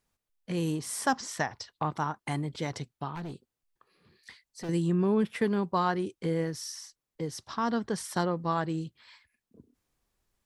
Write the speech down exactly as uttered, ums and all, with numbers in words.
a subset of our energetic body. So the emotional body is, is part of the subtle body,